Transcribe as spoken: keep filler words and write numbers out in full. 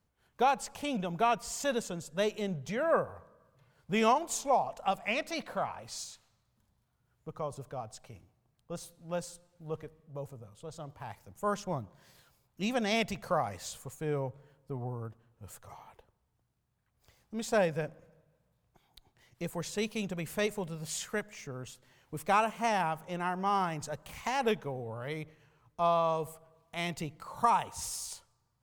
God's kingdom, God's citizens, they endure the onslaught of Antichrist because of God's king. Let's, let's look at both of those. Let's unpack them. First one, even Antichrist fulfill the word of God. Let me say that if we're seeking to be faithful to the Scriptures, we've got to have in our minds a category of antichrists.